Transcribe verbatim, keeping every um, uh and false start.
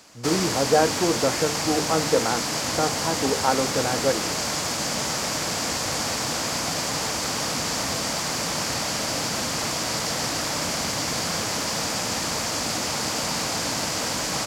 दुई हजारको दशकको अन्त्यमा संस्थाको आलोचना गरी